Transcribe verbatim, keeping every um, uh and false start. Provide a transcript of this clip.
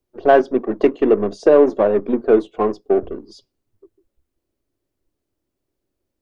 plasmic reticulum of cells via glucose transporters.